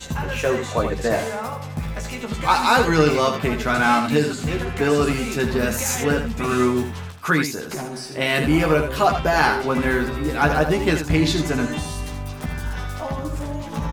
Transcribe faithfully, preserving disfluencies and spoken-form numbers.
the show quite a bit. I, I really love Kaytron Allen. His, his ability to just slip through creases and be able to cut back when there's. I, I think his patience and